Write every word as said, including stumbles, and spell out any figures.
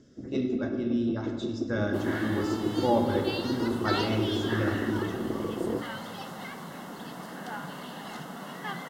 Aquele, aquele artista, tipo, assim, cobra, tipo, palhaço, assim, gratuito.